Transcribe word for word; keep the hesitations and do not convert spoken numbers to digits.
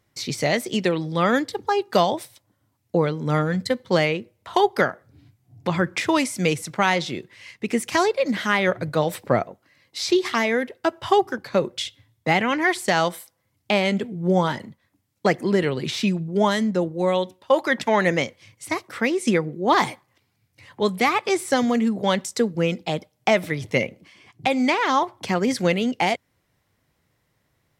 She says, either learn to play golf or learn to play poker. Well, her choice may surprise you because Kelly didn't hire a golf pro. She hired a poker coach, bet on herself, and won. Like literally, she won the World Poker Tournament. Is that crazy or what? Well, that is someone who wants to win at everything. And now Kelly's winning at